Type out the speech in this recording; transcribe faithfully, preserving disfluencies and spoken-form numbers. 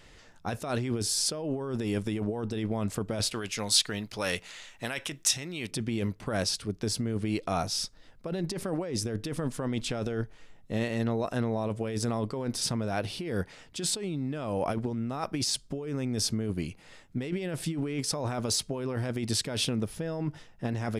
I thought he was so worthy of the award that he won for Best Original Screenplay, and I continue to be impressed with this movie, Us, but in different ways. They're different from each other in a, in a lot of ways, and I'll go into some of that here. Just so you know, I will not be spoiling this movie. Maybe in a few weeks I'll have a spoiler-heavy discussion of the film and have a